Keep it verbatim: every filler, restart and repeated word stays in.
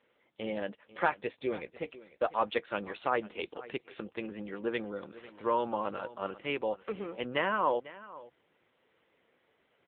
and practice doing it. Pick the objects on your side table. Pick some things in your living room. Throw them on a, on a table. Mm-hmm. And now